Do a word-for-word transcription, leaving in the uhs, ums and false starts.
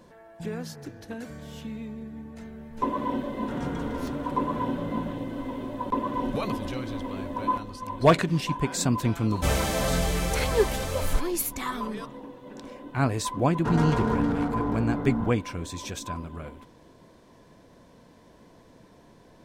Just to touch you. Wonderful choices by Brett Anderson. Why couldn't she pick something from the Wales? Daniel, keep your voice down. Alice, why do we need a bread maker when that big Waitrose is just down the road?